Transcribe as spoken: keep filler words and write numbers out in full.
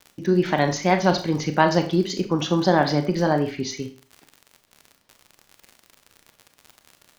diferenciats els principals equips i consums energètics de l'edifici.